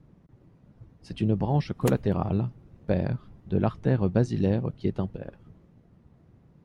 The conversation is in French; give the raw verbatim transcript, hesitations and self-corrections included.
C'est une branche collatérale, paire, de l'artère basilaire qui est impaire.